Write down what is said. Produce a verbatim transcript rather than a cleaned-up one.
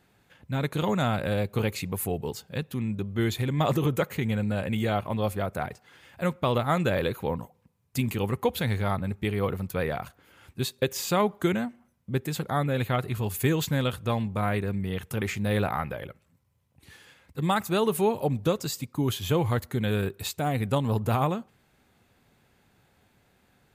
Na de corona-correctie bijvoorbeeld. Hè, toen de beurs helemaal door het dak ging in een, in een jaar, anderhalf jaar tijd. En ook bepaalde aandelen gewoon tien keer over de kop zijn gegaan in een periode van twee jaar. Dus het zou kunnen, met dit soort aandelen gaat het in ieder geval veel sneller dan bij de meer traditionele aandelen. Dat maakt wel ervoor, omdat dus die koersen zo hard kunnen stijgen dan wel dalen.